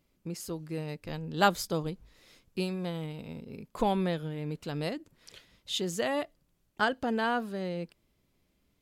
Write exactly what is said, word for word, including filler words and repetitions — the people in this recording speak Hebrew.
מסוג, כן, love story, עם uh, כומר uh, מתלמד, שזה על פניו uh,